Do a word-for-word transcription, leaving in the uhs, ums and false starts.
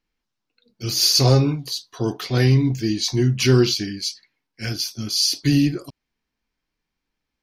The Suns proclaimed these new jerseys as the Speed of